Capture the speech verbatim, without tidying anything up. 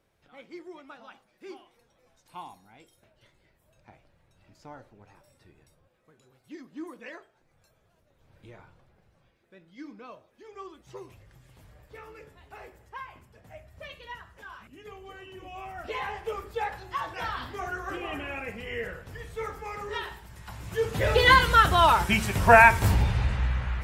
Hey, he ruined my life. He... It's Tom, right? Hey, I'm sorry for what happened to you. Wait, wait, wait. You, you were there? Yeah. Then you know. You know the truth. Kill me. Hey, hey, hey. Take it outside. You know where you are? Yeah, go check outside. Murderer. Get him out of here. You serve murderers. You kill Get out of my bar. Piece of crap.